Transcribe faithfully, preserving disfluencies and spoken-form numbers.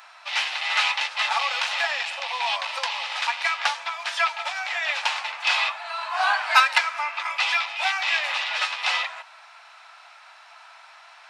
Ahora ustedes, todos, todos. I got my mojo working. I got my mojo working.